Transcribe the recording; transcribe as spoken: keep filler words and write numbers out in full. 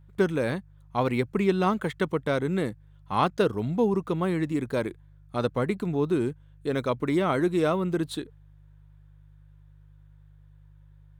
சாப்ட்டர்ல அவர் எப்படியெல்லாம் கஷ்டப்பட்டாருன்னு ஆத்தர் ரொம்ப உருக்கமா எழுதியிருக்காரு, அத படிக்கும்போது எனக்கு அப்படியே அழுகையா வந்துருச்சு.